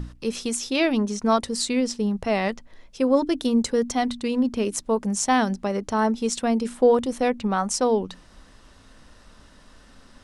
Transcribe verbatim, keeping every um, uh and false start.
If his hearing is not too seriously impaired, he will begin to attempt to imitate spoken sounds by the time he is twenty-four to thirty months old.